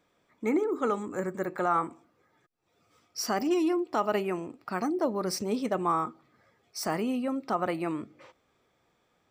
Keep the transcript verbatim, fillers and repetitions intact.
நினைவுகளும் இருந்திருக்கலாம். சரியையும் தவறையும் கடந்த ஒரு சிநேகிதமா, சரியையும் தவறையும்